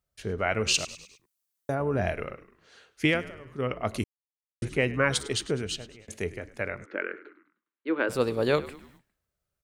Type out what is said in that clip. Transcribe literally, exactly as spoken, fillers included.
fővárosa. Például erről. Fiatalokról, akik egymást és közösen értéket teremtenek. Juhász Zoli vagyok.